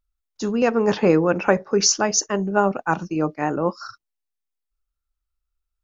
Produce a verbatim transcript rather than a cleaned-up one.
Dwi a fy nghrυw yn rhoi pwyslais enfawr ar ddiogelwch.